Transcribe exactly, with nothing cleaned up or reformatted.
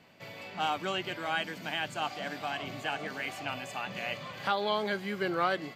Uh, really good riders. My hat's off to everybody who's out here racing on this hot day. How long have you been riding?